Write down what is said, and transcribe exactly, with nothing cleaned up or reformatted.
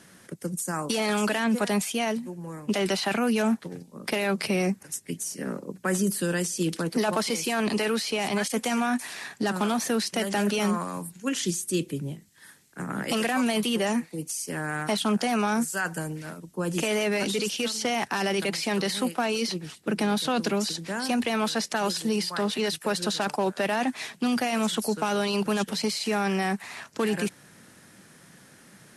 tienen un gran potencial del desarrollo. Creo que la posición de Rusia en este tema la conoce usted también. En gran medida es un tema que debe dirigirse a la dirección de su país, porque nosotros siempre hemos estado listos y dispuestos a cooperar. Nunca hemos ocupado ninguna posición política.